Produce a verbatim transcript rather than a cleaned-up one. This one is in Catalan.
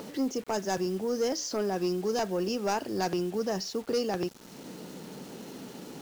Les principals avingudes són l'avinguda Bolívar, l'avinguda Sucre i l'avinguda